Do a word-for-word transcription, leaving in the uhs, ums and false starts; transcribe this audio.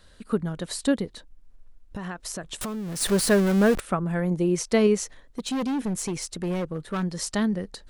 He could not have stood it. Perhaps such fondness was so remote from her in these days that she had even ceased to be able to understand it.